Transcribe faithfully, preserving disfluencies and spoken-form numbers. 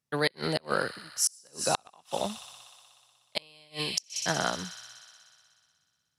written that were so god awful. And um,